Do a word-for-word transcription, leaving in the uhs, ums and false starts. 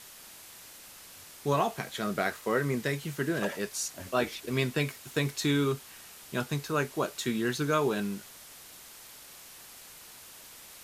Well, I'll pat you on the back for it. I mean, thank you for doing it. It's I like, I mean, think, think to, you know, think to like what, two years ago when